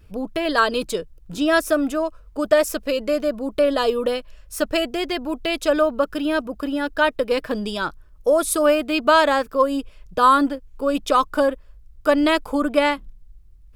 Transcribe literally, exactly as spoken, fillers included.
बूह्टे लाने च जि'यां समझो कुतै सफेदे दे बूह्टे लाई ओड़े सफेदे दे बूह्टे चलो बकरियां बुकरियां घट्ट गै खंदियां ओह् सोहे दी ब्हारै कोई दांद कोई चौक्खर कन्नै खुर गै